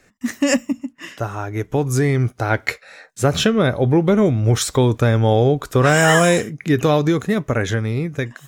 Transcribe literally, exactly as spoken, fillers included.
Tak, je podzim, tak začneme obľúbenou mužskou témou, ktorá je ale, je to audiokniha pre ženy, tak